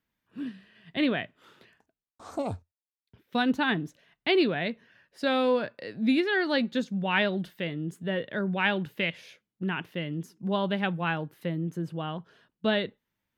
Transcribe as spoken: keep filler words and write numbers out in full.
Anyway. Huh. Fun times. Anyway, so these are like just wild fins that are wild fish, not fins. Well, they have wild fins as well, but